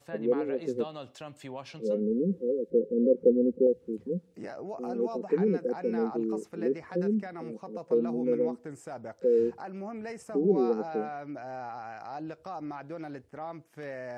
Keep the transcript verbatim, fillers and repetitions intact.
ثاني مع الرئيس دونالد ترامب في واشنطن؟ الواضح أن أن القصف الذي حدث كان مخططا له من وقت سابق. المهم ليس هو اللقاء مع دونالد ترامب في